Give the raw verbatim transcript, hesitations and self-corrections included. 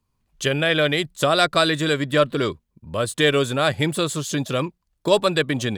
చెన్నైలోని చాలా కాలేజీల విద్యార్థులు బస్ డే రోజున హింస సృష్టించడం కోపం తెప్పించింది.